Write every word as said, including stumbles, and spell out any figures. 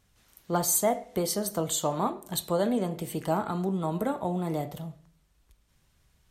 Les set peces del soma es poden identificar amb un nombre o una lletra.